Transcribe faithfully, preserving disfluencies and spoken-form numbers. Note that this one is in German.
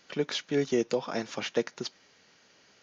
Glücksspiel jedoch ein verstecktes